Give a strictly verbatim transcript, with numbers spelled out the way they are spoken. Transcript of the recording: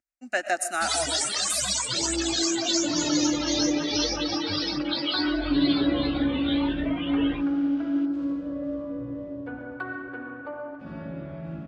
but that's not all it is.